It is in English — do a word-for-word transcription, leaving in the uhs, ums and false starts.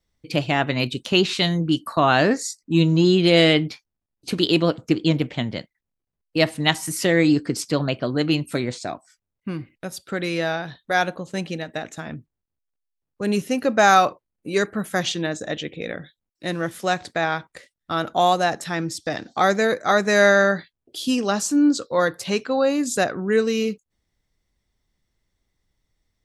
to have an education because you needed to be able to be independent. If necessary, you could still make a living for yourself. Hmm. That's pretty uh, radical thinking at that time. When you think about your profession as an educator and reflect back on all that time spent, are there are there key lessons or takeaways that really